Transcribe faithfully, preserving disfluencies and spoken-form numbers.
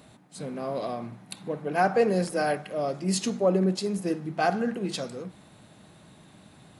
So now um, what will happen is that uh, these two polymer chains, they'll be parallel to each other.